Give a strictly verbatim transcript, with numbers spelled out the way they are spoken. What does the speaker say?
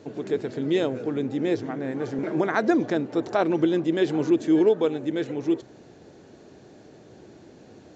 نقول ثلاثة بالمئة ونقول الاندماج معناه نجم منعدم، كان تقارنوا بالاندماج موجود في أوروبا، الاندماج موجود